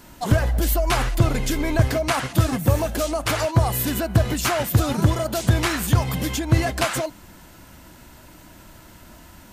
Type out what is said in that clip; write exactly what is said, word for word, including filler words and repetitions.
Rap bir sanattır, kimine kanattır. Bana kanatı ama size de bir şanstır. Burada deniz yok, bikiniye kaçan